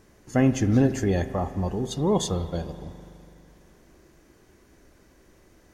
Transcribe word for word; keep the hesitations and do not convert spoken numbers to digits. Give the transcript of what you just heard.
A range of military aircraft models are also available.